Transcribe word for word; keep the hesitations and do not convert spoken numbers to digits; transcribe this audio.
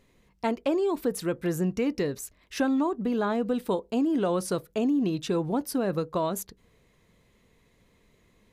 and any of its representatives shall not be liable for any loss of any nature whatsoever caused